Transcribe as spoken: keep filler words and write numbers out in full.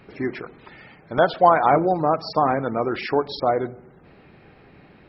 the future. And that's why I will not sign another short-sighted